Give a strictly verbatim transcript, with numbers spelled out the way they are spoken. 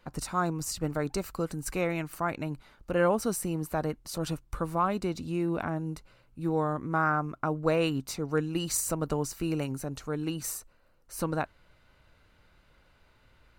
at the time must have been very difficult and scary and frightening, but it also seems that it sort of provided you and your mum a way to release some of those feelings and to release some of that.